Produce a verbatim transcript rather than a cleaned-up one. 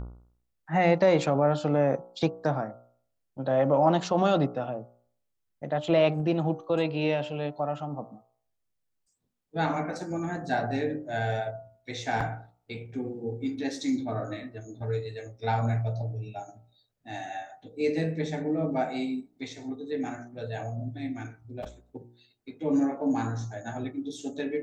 হ্যাঁ, এটাই সবার আসলে শিখতে হয়। এটা এবার অনেক সময়ও দিতে হয়। এটা আসলে একদিন হুট করে গিয়ে আসলে করা সম্ভব না। তবে আমার কাছে মনে হয় যাদের আহ, পেশা একটু ইন্টারেস্টিং ধরনের, যেমন ধরো এই যে যেমন ক্লাউনের কথা বললাম, আহ, তো এদের পেশাগুলো বা এই পেশাগুলোতে যে মানুষগুলো যায়, আমার মনে হয় এই মানুষগুলো আসলে খুব একটু অন্যরকম মানুষ হয়, না হলে কিন্তু স্রোতের